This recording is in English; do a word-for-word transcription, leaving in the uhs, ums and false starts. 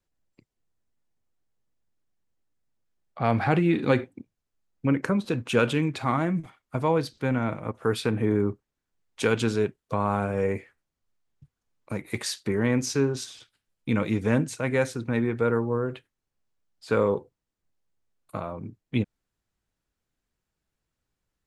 Um, how do you like when it comes to judging time? I've always been a, a person who judges it by like experiences, you know, events, I guess is maybe a better word. So, um, you